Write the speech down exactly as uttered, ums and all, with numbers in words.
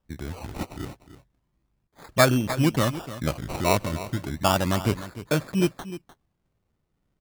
Ballys Mutter, noch im Schlaf, Bademantel, öffnet